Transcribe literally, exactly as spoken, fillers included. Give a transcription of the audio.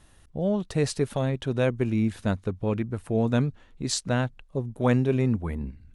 All testify to their belief that the body before them is that of Gwendoline Wynn.